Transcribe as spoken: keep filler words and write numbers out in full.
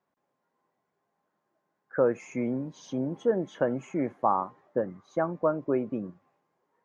可循行政程序法等相关规定